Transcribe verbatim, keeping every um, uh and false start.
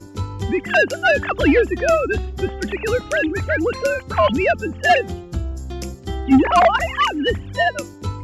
Because a couple years ago, this, this particular friend, my friend Lisa, called me up and said, you know, I have this set of